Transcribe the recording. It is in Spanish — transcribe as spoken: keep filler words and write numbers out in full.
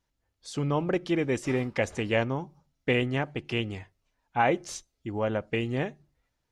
Su nombre quiere decir en castellano "peña pequeña", "aitz" = peña,